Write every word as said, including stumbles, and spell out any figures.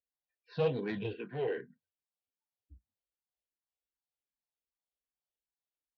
suddenly disappeared.